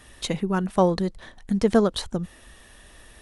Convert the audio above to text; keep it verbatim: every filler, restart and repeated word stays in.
who unfolded and developed them.